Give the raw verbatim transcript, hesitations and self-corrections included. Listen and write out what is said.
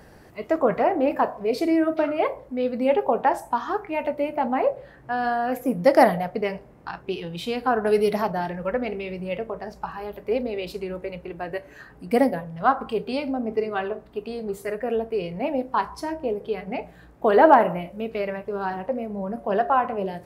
එතකොට මේ වේශ නිරූපණය මේ විදිහට කොටස් පහක් යටතේ තමයි සිද්ධ කරන්නේ. අපි දැන් අපි විෂය කරුණ විදිහට හදාරනකොට මෙන්න මේ විදිහට කොටස් පහ යටතේ මේ වේශ නිරූපණය පිළිබඳ ඉගෙන ගන්නවා. අපි කෙටියෙන් මම මෙතනින් වල කෙටියෙන් විස්තර කරලා තියෙන්නේ මේ පච්චා කියලා කියන්නේ කොළ වර්ණය. මේ පේන මැති වලට මේ මූණ කොළ පාට වෙලා